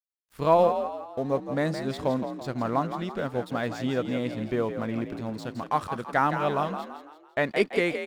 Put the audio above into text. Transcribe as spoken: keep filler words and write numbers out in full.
Vooral omdat mensen dus gewoon zeg maar langs liepen. En volgens mij zie je dat niet eens in beeld, maar die liepen gewoon zeg maar achter de camera langs. En ik keek